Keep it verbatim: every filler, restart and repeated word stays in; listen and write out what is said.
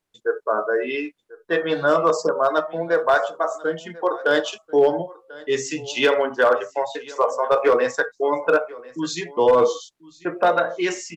deputada, e terminando a semana com um debate bastante importante, como esse Dia Mundial de Conscientização da Violência contra os Idosos. Deputada, esse